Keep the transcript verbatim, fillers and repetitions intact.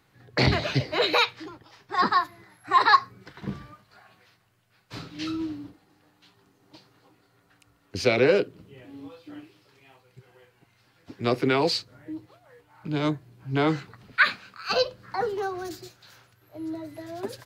Is that it? Yeah. Well, let's try something else. Nothing else? No? No? I don't know what's another one.